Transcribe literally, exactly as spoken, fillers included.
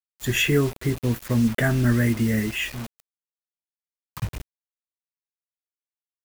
to shield people from gamma radiation.